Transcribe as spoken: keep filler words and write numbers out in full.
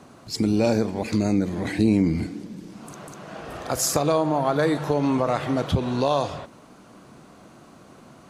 بسم الله الرحمن الرحیم. السلام علیکم و رحمت الله.